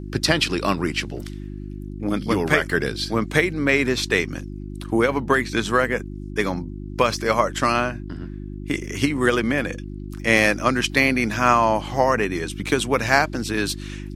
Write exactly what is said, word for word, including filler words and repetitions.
potentially unreachable. When, when your Pey- record is. When Peyton made his statement, whoever breaks this record, they're going to bust their heart trying. Mm-hmm. He, he really meant it. And understanding how hard it is. Because what happens is